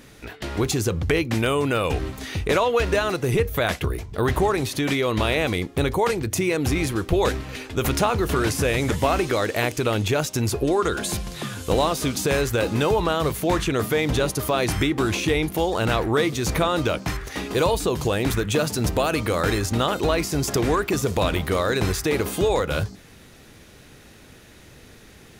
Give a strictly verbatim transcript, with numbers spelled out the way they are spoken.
which is a big no-no. It all went down at the Hit Factory, a recording studio in Miami, and according to T M Z's report, the photographer is saying the bodyguard acted on Justin's orders. The lawsuit says that no amount of fortune or fame justifies Bieber's shameful and outrageous conduct. It also claims that Justin's bodyguard is not licensed to work as a bodyguard in the state of Florida